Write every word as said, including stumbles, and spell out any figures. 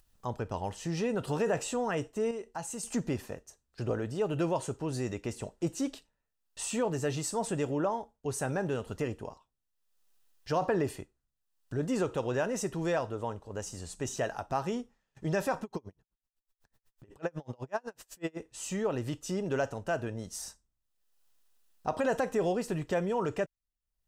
En préparant le sujet, notre rédaction a été assez stupéfaite, je dois le dire, de devoir se poser des questions éthiques sur des agissements se déroulant au sein même de notre territoire. Je rappelle les faits. Le dix octobre dernier s'est ouvert devant une cour d'assises spéciale à Paris une affaire peu commune. Les prélèvements d'organes faits sur les victimes de l'attentat de Nice. Après l'attaque terroriste du camion le quatre